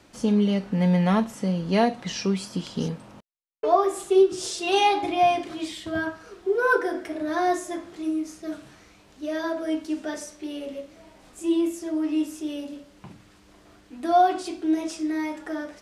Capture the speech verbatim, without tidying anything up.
семь лет. Номинация «Я пишу стихи». Осень щедрая пришла, много красок принесла. Яблоки поспели, птицы улетели. Дождик начинает капать.